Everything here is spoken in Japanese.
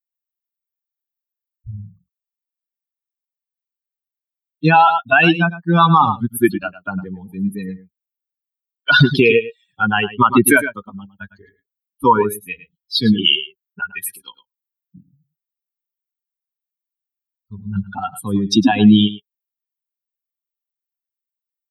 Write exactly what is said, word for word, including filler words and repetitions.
うん、いや、大学はまあ物理だったんで、もう全然関係はない。まあ哲学とか全く、そうですね、趣味なんですけど。なんかそういう時代に